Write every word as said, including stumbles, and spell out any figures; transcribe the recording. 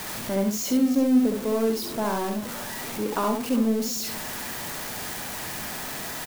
and seizing the boy's bag, the alchemist